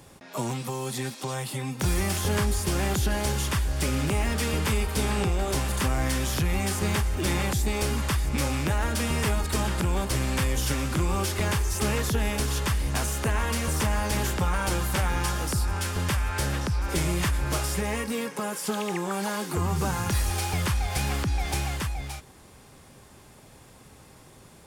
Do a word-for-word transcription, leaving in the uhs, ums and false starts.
Он будет плохим бывшим, слышишь? Ты не беги к нему, в твоей жизни лишним, но наберет к утру, ты лишь игрушка, слышишь? Останется лишь пару фраз и последний поцелуй на губах.